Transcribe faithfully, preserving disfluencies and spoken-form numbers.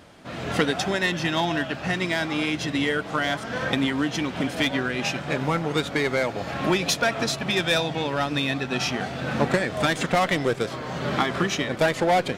For the twin-engine owner, depending on the age of the aircraft and the original configuration. And when will this be available? We expect this to be available around the end of this year. Okay, thanks for talking with us. I appreciate it. And thanks for watching.